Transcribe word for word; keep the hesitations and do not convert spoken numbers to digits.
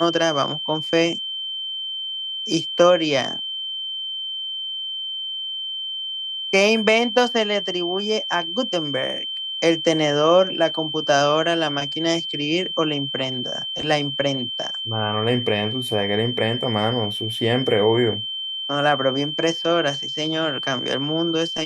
otra, vamos con fe. Historia. ¿Qué invento se le atribuye a Gutenberg? El tenedor, la computadora, la máquina de escribir o la imprenta. La imprenta. Mano, la imprenta, o sea que la imprenta, mano, eso siempre, obvio. No, la propia impresora, sí señor, cambió el mundo esa